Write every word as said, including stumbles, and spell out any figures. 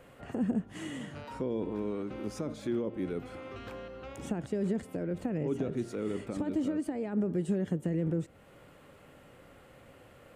ხო, სახში ვაპირებ. სახში ოჯახის წევრებთან ერთად. ოჯახის წევრებთან ერთად. სხვათა შორის აი ამბობენ, ჩვენ ხა ძალიან ბევრს